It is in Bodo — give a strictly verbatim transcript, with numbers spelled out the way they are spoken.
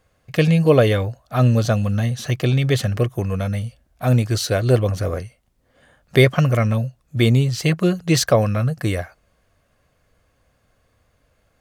साइकेलनि गलायाव आं मोजां मोन्नाय साइकेलनि बेसेनफोरखौ नुनानै आंनि गोसोआ लोरबां जाबाय। बे फानग्रानाव बेनि जेबो डिसकाउन्टआनो गैया।